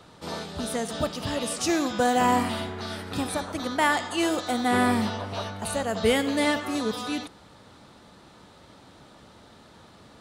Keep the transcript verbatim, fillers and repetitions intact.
He says, what you've heard is true, but I can't stop thinking about you. And I, I said I've been there for you. It's you.